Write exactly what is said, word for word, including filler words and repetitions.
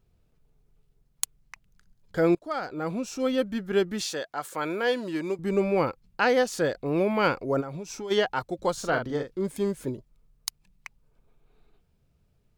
Kanko a n'ahosuo yɛ bibire bi hyɛ afannan mmienu binom a ayɛ sɛ nwoma a wɔ n'ahosuo yɛ akokɔsradeɛ mfimfini.